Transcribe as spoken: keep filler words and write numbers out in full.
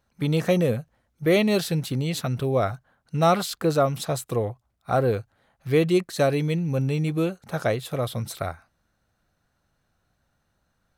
बिनिखायनो बे नेरसोनथिनि सानथौआ नर्स गोजाम सास्थ्र आरो भेदिक जारिमिन मोन्नैनिबो थाखाय सरासनस्रा।